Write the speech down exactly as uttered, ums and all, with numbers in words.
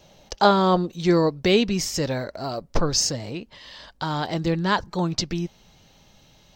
um, your babysitter uh, per se, uh, and they're not going to be